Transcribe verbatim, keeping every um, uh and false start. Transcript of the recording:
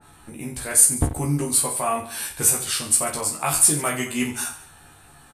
Interessenbekundungsverfahren. Das hat es schon zweitausendachtzehn mal gegeben.